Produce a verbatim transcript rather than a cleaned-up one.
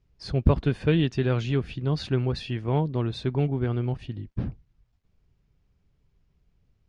Son portefeuille est élargi aux finances le mois suivant, dans le second gouvernement Philippe.